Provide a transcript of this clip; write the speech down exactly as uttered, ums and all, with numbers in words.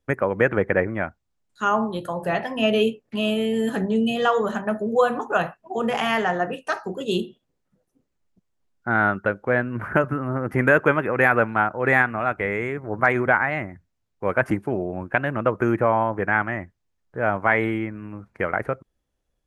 Mấy cậu có biết về cái đấy không nhỉ? Không, vậy cậu kể tao nghe đi, nghe hình như nghe lâu rồi thành ra cũng quên mất rồi. o đê a là là viết tắt của cái gì? À, tớ quên mất, thì đỡ quên mất cái o đê a rồi, mà o đê a nó là cái vốn vay ưu đãi ấy, của các chính phủ các nước nó đầu tư cho Việt Nam ấy, tức là vay kiểu lãi suất